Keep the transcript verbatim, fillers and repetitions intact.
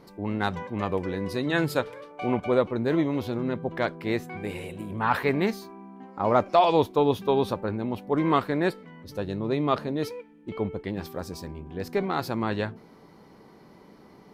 una, una doble enseñanza. Uno puede aprender, vivimos en una época que es de imágenes. Ahora todos, todos, todos aprendemos por imágenes, está lleno de imágenes y con pequeñas frases en inglés. ¿Qué más, Amaya?